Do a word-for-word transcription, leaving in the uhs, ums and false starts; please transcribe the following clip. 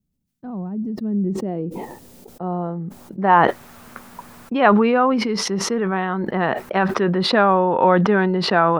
Oh, I just wanted to say um, that, yeah, we always used to sit around uh, after the show or during the show